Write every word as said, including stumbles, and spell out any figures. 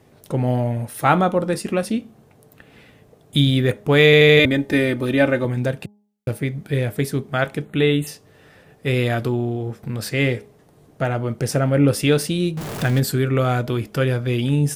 como fama, por decirlo así. Y después también te podría recomendar que a Facebook Marketplace, eh, a tu, no sé, para empezar a moverlo sí o sí, también subirlo a tus historias de Instagram.